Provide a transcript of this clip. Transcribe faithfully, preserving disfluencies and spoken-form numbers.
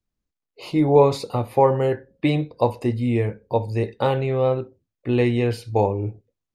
He was a former Pimp of the Year of the annual Players Ball.